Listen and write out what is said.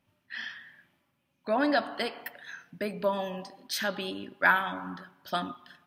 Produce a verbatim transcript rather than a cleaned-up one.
Growing up thick, big-boned, chubby, round, plump,